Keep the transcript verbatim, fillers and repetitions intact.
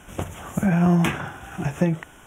Well, I think